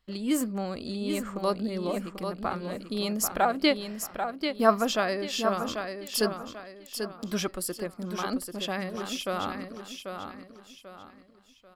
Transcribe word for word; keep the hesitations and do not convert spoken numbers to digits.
реалізму і холодної логіки, напевно. І насправді, і насправді я вважаю, що, я вважаю, що це, це дуже позитивний момент. Вважаю, що, що